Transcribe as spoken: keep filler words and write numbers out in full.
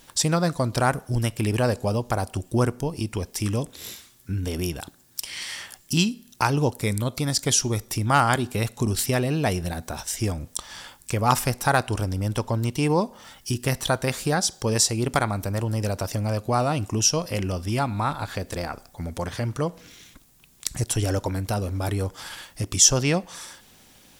sino de encontrar un equilibrio adecuado para tu cuerpo y tu estilo de vida. Y algo que no tienes que subestimar y que es crucial es la hidratación, que va a afectar a tu rendimiento cognitivo y qué estrategias puedes seguir para mantener una hidratación adecuada incluso en los días más ajetreados. Como por ejemplo, esto ya lo he comentado en varios episodios,